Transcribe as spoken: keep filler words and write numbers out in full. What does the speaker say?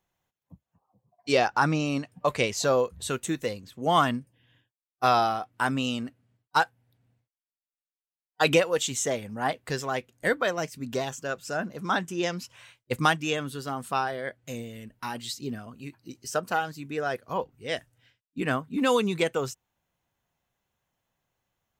Yeah, I mean, okay, so so two things. One, uh, I mean, I I get what she's saying, right? Because like everybody likes to be gassed up, son. If my D Ms, if my D Ms was on fire, and I just, you know, you sometimes you'd be like, oh yeah, you know, you know when you get those